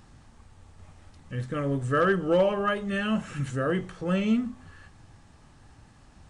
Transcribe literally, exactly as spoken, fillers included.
And it's going to look very raw right now, very plain.